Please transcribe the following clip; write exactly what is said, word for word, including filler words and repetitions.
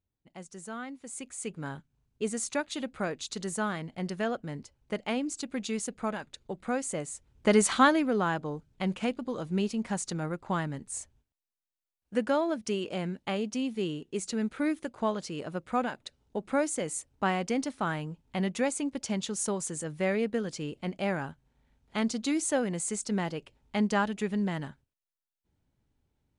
As Design for Six Sigma is a structured approach to design and development that aims to produce a product or process that is highly reliable and capable of meeting customer requirements. The goal of D M A D V is to improve the quality of a product or process by identifying and addressing potential sources of variability and error, and to do so in a systematic and data-driven manner.